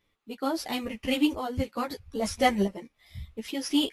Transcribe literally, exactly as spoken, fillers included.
because I am retrieving all the records less than eleven. If you see